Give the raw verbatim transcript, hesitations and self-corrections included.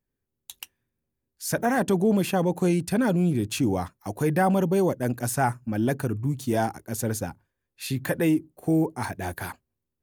Sadara ta goma sha bakwai tana nuni da cewa akwai damar baiwa ɗan ƙasa mallakar dukiya a ƙasarsa shi kaɗai ko a haɗaka.